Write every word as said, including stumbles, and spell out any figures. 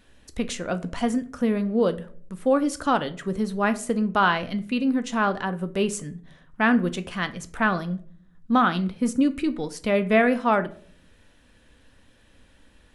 Picture of the peasant clearing wood before his cottage with his wife sitting by and feeding her child out of a basin, round which a cat is prowling. Mind, his new pupil stared very hard